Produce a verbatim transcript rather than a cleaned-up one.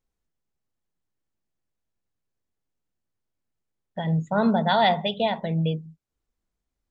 Confirm बताओ, ऐसे क्या है पंडित?